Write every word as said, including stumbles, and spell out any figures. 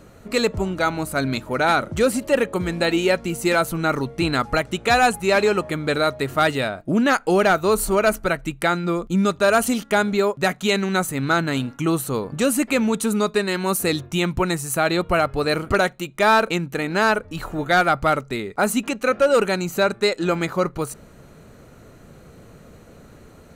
que le pongamos al mejorar. Yo sí te recomendaría te hicieras una rutina, practicaras diario lo que en verdad te falla, una hora, dos horas practicando y notarás el cambio de aquí en una semana incluso. Yo sé que muchos no tenemos el tiempo necesario para poder practicar, entrenar y jugar aparte, así que trata de organizarte lo mejor posible.